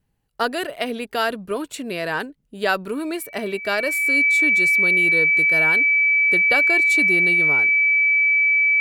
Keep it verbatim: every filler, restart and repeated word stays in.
اگر اہلِکار برٛونٛہہ چھُ نیران یا برٛونٛہمِس اہلِکارس سۭتۍ چھُ جسمٲنی رٲبطہٕ کران تہٕ ٹکر چھِ دِنہٕ یِوان۔